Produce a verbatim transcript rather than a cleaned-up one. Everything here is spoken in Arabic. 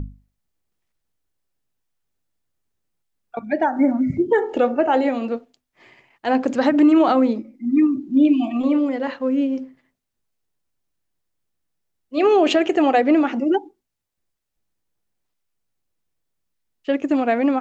اتربيت عليهم اتربيت عليهم دول. انا كنت بحب نيمو قوي. نيمو نيمو نيمو يا لهوي. نيمو وشركة المرعبين المحدودة. شركة المرعبين